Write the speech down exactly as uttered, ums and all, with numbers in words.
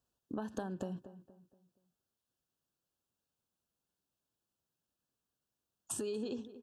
Bastante. Sí.